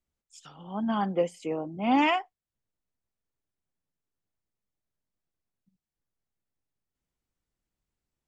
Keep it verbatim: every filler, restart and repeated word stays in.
そうなんですよね。